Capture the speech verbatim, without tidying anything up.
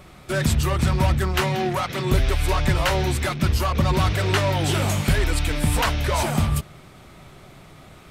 Sex, drugs, and rock and roll, rapping, liquor, flocking hoes, got the drop and a lock and load. Haters can fuck off.